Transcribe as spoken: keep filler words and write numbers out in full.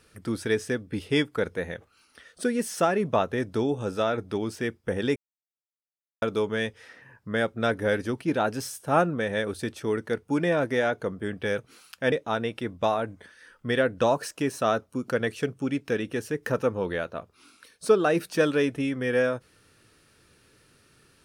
एक दूसरे से बिहेव करते हैं। सो so, ये सारी बातें दो हज़ार दो से पहले दो हज़ार दो में मैं अपना घर जो कि राजस्थान में है उसे छोड़कर पुणे आ गया कंप्यूटर एंड आने के बाद मेरा डॉग्स के साथ कनेक्शन पूरी तरीके से ख़त्म हो गया था। सो so, लाइफ चल रही थी, मेरा